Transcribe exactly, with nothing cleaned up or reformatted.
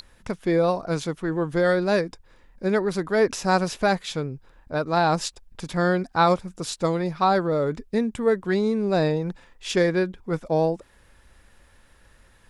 to feel as if we were very late, and it was a great satisfaction at last to turn out of the stony high road into a green lane shaded with old